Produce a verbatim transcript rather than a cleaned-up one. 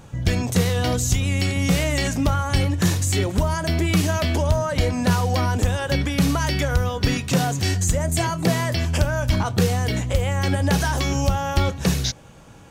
Until she is mine. Still wanna be her boy, and I want her to be my girl, because since I've met her, I've been in another world.